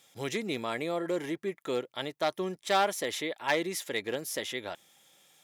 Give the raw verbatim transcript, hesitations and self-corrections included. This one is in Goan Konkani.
म्हजी निमाणी ऑर्डर रिपीट कर आनी तातूंत चार सैैशे आयरीस फ्रेग्रन्स सॅशे घाल.